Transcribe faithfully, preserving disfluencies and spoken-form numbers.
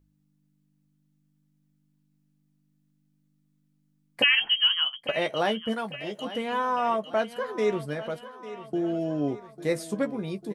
É, lá em Pernambuco tem a Praia dos Carneiros, né? Praia dos Carneiros, o, que é super bonito.